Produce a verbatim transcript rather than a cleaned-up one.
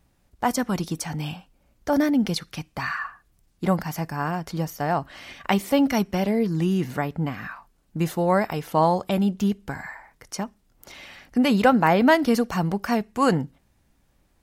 빠져버리기 전에 떠나는 게 좋겠다. 이런 가사가 들렸어요. I think I better leave right now before I fall any deeper. 그쵸? 근데 이런 말만 계속 반복할 뿐